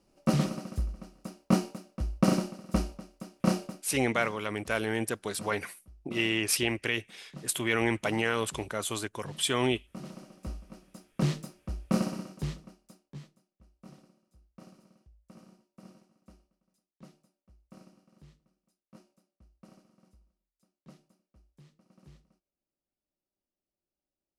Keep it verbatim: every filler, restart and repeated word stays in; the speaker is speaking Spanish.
Sin embargo, lamentablemente, pues bueno, eh, siempre estuvieron empañados con casos de corrupción y